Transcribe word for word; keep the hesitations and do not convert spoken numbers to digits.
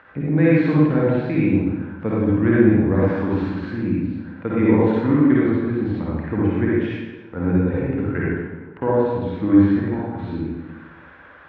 It may sometimes seem that the brilliant rascal succeeds, that the unscrupulous businessman becomes rich, and that the hypocrite prospers through his hypocrisy.